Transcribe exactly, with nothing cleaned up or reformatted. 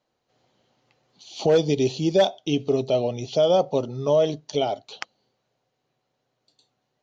Fue dirigida y protagonizada por Noel Clarke.